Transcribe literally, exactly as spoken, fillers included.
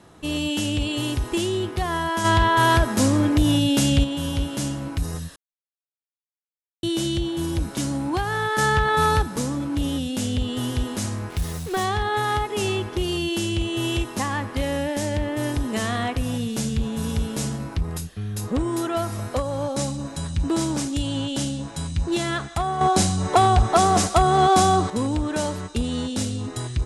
Tiga bunyi, dua bunyi, mari kita dengari. Huruf O bunyinya O, O, O, O. Huruf I